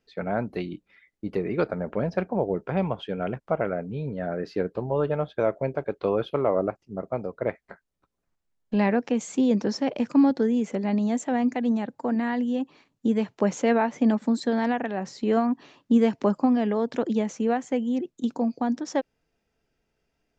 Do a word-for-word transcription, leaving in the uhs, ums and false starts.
impresionante. Y, y te digo, también pueden ser como golpes emocionales para la niña. De cierto modo, ya no se da cuenta que todo eso la va a lastimar cuando crezca. Claro que sí, entonces es como tú dices, la niña se va a encariñar con alguien y después se va si no funciona la relación y después con el otro y así va a seguir y con cuánto se